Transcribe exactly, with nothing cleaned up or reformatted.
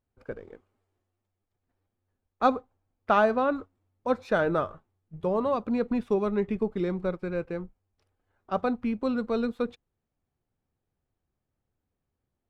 करेंगे। अब ताइवान और चाइना दोनों अपनी अपनी सोवरेनिटी को क्लेम करते रहते हैं। अपन पीपल रिपब्लिक ऑफ